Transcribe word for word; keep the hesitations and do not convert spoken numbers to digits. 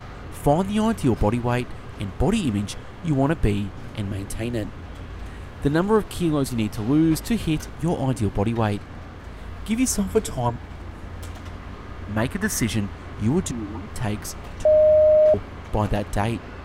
Find the ideal body weight and body image you want to be and maintain it. The number of kilos you need to lose to hit your ideal body weight. Give yourself a time. Make a decision you will do what it takes to by that date.